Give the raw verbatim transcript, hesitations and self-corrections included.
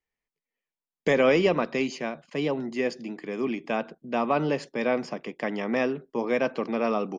Però ella mateixa feia un gest d'incredulitat davant l'esperança que Canyamel poguera tornar a l'Albufera.